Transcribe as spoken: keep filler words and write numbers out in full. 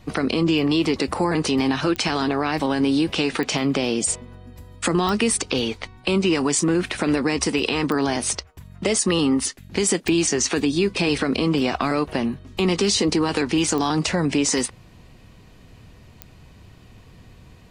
from India needed to quarantine in a hotel on arrival in the U K for ten days. From August eighth, India was moved from the red to the amber list. This means, visit visas for the U K from India are open, in addition to other visa long-term visas.